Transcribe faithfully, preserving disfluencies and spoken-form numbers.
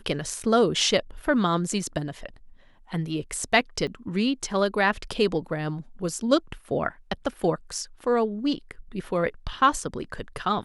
in a slow ship for Momsey's benefit, and the expected re-telegraphed cablegram was looked for at the Forks for a week before it possibly could come.